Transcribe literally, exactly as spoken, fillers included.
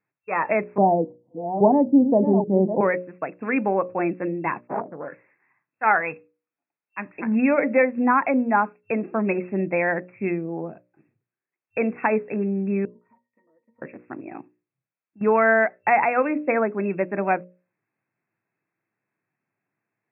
Yeah, it's like yeah. one or two sentences, or it's just like three bullet points, and that's the worst. Sorry. I'm, you're, there's not enough information there to entice a new customer to purchase from you. You're, I, I always say, like, when you visit a website,